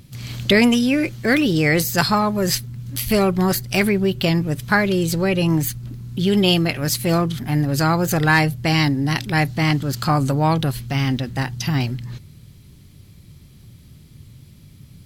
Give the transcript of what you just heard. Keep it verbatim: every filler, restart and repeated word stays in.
During the year, early years, the hall was filled most every weekend with parties, weddings, you name it was filled, and there was always a live band, and that live band was called the Waldorf Band at that time.